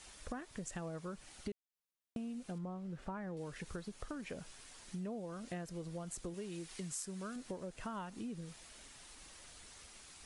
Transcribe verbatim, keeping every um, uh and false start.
Practice, however, did not remain among the fire worshippers of Persia, nor, as was once believed, in Sumer or Akkad either.